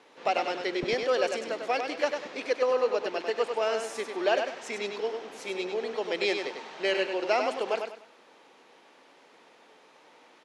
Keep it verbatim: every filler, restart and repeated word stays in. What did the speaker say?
para mantenimiento de la cinta asfáltica y que todos los guatemaltecos puedan circular sin, sin ningún inconveniente. Les recordamos tomar